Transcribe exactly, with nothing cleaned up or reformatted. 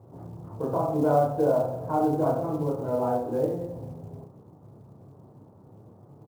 We're talking about uh, how does God come to us in our lives today.